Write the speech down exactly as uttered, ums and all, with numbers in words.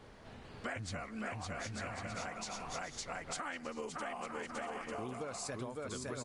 Better, better, better, right, right, right. Time to move, time to move, time to move. Reverse set off.